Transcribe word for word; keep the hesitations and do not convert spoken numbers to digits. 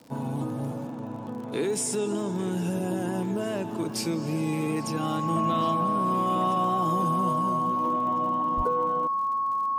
इस लम्हे मैं कुछ भी जानू ना।